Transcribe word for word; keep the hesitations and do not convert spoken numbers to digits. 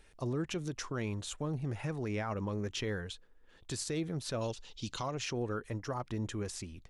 A lurch of the train swung him heavily out among the chairs. To save himself, he caught a shoulder and dropped into a seat.